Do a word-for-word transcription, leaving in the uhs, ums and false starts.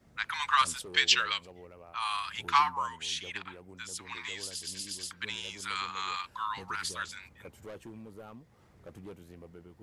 I come across this picture of uh, Hikaru Shida. This is one of these Japanese uh, girl wrestlers. And,